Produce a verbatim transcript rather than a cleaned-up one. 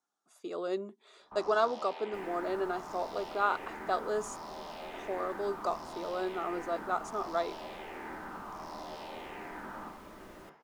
feeling. Like when I woke up in the morning and I thought like that, I felt this horrible gut feeling. I was like, that's not right.